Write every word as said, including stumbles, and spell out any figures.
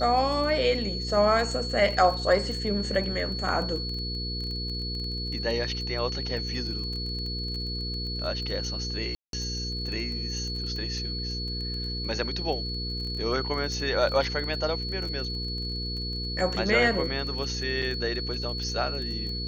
Só ele, só essa série, ó, só esse filme fragmentado. E daí acho que tem a outra que é Vidro. Eu acho que é só os três, três, os três filmes. Mas é muito bom. Eu recomendo você, eu acho que Fragmentado é o primeiro mesmo. É o primeiro? Mas eu recomendo você daí depois dar uma pesquisada e